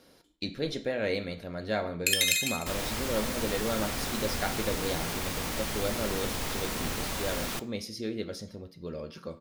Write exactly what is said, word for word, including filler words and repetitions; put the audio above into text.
Il principe e il re, mentre mangiavano, bevevano e fumavano, seguivano una delle loro amate sfide a scacchi da ubriachi, mentre tutto attorno a loro sul rettivo, si tiravano scommesse e si rideva senza motivo logico.